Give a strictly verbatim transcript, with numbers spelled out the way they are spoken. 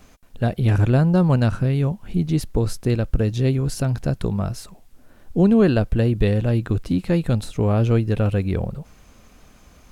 La Irlanda monaĥejo iĝis poste la preĝejo Sankta Tomaso, unu el la plej belaj gotikaj konstruaĵoj de la regiono.